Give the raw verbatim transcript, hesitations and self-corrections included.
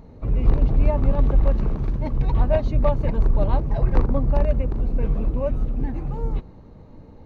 Deci nu știam, eram zăpăcit. Aveam și vase de spălat, mâncare de pus pentru toți.